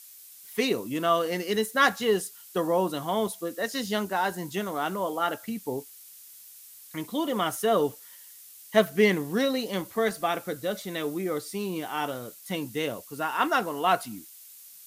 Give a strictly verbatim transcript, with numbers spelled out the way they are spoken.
feel, you know, and, and it's not just the Rose and Holmes split. That's just young guys in general. I know a lot of people, including myself, have been really impressed by the production that we are seeing out of Tank Dell. Because I'm not going to lie to you.